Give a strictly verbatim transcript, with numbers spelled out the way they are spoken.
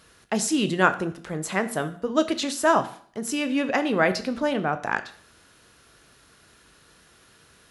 I see you do not think the prince handsome, but look at yourself, and see if you have any right to complain about that.